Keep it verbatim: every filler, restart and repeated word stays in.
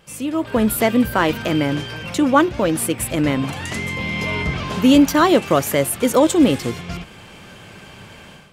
zero point seven five millimeters to one point six millimeters. The entire process is automated.